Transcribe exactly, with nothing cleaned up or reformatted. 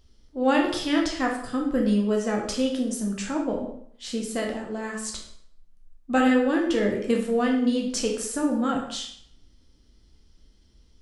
"One can't have company without taking some trouble," she said at last. "But I wonder if one need take so much."